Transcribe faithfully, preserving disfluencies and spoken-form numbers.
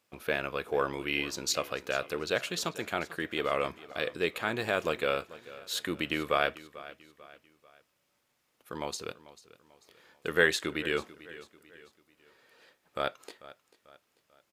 fan of like horror movies and stuff like that, there was actually something kind of creepy about them. I, they kind of had like a Scooby-Doo vibe for most of it. They're very Scooby-Doo. But